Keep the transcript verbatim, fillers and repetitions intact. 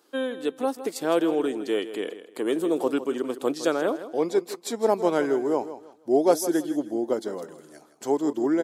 이제 플라스틱 재활용으로 이제 이렇게, 이렇게 왼손은 거들벌 이러면서 던지잖아요. 언제 특집을 한번 하려고요. 뭐가 쓰레기고 뭐가 재활용이냐. 저도 놀란